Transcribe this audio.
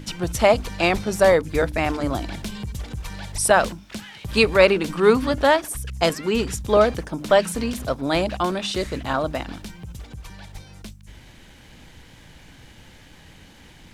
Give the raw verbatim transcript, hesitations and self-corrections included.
to protect and preserve your family land. So, get ready to groove with us as we explore the complexities of land ownership in Alabama.